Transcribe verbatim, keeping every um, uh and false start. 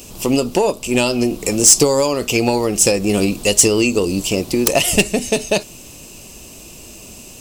from the book, you know, and the, and the store owner came over and said, you know, that's illegal, you can't do that.